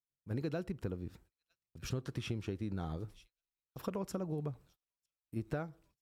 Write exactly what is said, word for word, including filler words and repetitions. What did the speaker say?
ואני גדלתי בתל אביב. בשנות ה-תשעים שהייתי נער, אף אחד לא רצה לגור בה. היא הייתה